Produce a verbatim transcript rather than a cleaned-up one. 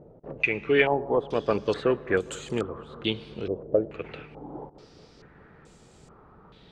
Dziękuję. Głos ma pan poseł Piotr Chmielowski, Ruch Patriota.